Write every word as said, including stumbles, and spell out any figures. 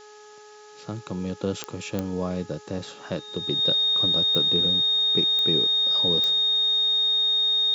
Some commuters questioned why the test had to be conducted during peak period hours.